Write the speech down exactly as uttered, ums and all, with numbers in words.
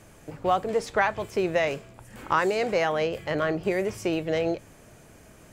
Welcome to Scrapple T V. I'm Ann Bailey, and I'm here this evening